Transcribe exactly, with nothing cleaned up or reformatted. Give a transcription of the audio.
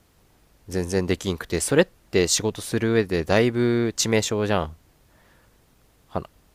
全然できんくて、それって仕事する上でだいぶ致命傷じゃん。はな、